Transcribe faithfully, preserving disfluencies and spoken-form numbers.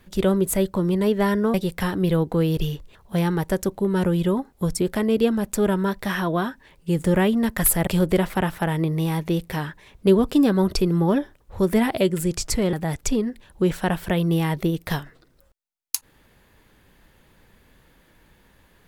kilomita ikumi na ithano ndagĩka mĩrongo ĩrĩ. Oya matatũ kuma Ruiru gũtuĩkanĩria matũra ma Kahawa, Gĩthũrai na Kasarani kĩhũthĩra barabara nene ya Thika. Nĩguo kinya Mountain Mall, hũthĩra exit twelve thirteen wĩ barabara-inĩ ya Thika.